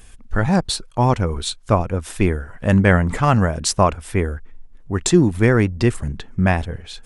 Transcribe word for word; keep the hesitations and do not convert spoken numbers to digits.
Perhaps Otto's thought of fear and Baron Conrad's thought of fear were two very different matters.